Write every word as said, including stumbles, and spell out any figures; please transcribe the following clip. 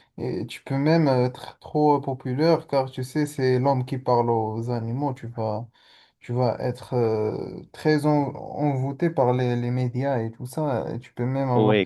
Et tu peux même être trop populaire car tu sais, c'est l'homme qui parle aux animaux. Tu vas, tu vas être euh, très en- envoûté par les, les médias et tout ça. Et tu peux même avoir Oui,